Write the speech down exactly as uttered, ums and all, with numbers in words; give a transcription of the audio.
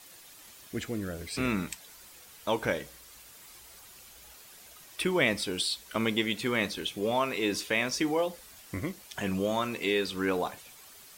Which one you rather see? Mm. Okay. Two answers. I'm going to give you two answers. One is fantasy world, mm-hmm. and one is real life.